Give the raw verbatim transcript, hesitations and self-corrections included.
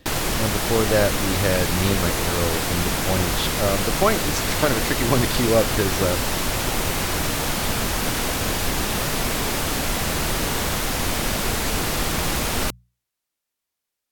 And before that, we had me and my arrow in the point. Um, the point is kind of a tricky one to queue up because uh,